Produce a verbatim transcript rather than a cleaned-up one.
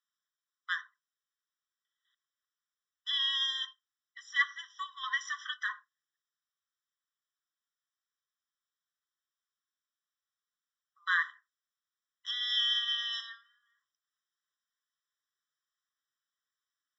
Vale. Eh, ¿se hace zumo de esa fruta? Vale. Eh,